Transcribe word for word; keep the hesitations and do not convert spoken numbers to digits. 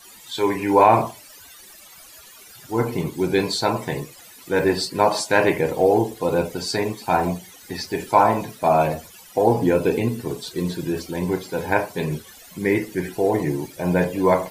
So you are working within something that is not static at all, but at the same time is defined by all the other inputs into this language that have been made before you, and that you are